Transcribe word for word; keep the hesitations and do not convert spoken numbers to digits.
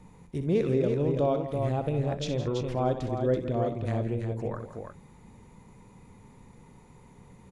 Immediately, a little dog inhabiting that chamber replied to the great dog inhabiting the court.